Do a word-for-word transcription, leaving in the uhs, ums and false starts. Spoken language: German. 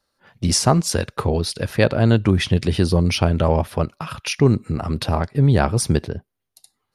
Die Sunset Coast erfährt eine durchschnittliche Sonnenscheindauer von acht Stunden am Tag im Jahresmittel.